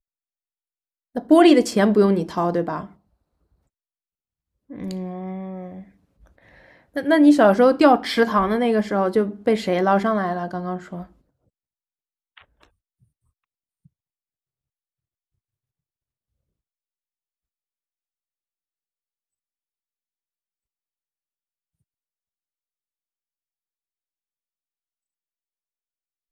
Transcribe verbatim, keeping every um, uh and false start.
那玻璃的钱不用你掏，对吧？嗯，那那你小时候掉池塘的那个时候就被谁捞上来了？刚刚说，